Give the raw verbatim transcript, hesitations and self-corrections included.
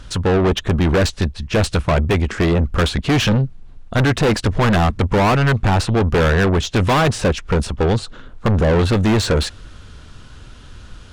which could be wrested to justify bigotry and persecution, undertakes to point out the broad and impassable barrier which divides such principles from those of the association.